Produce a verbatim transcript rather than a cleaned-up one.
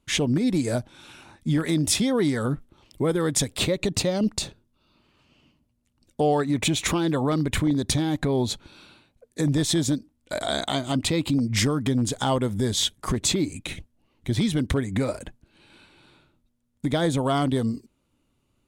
social media, your interior, whether it's a kick attempt or you're just trying to run between the tackles, and this isn't, I, I'm taking Jurgens out of this critique because he's been pretty good. The guys around him